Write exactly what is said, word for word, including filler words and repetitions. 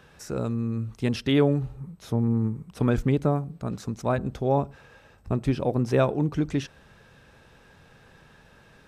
Ähm, die Entstehung zum, zum Elfmeter, dann zum zweiten Tor, war natürlich auch ein sehr unglücklich.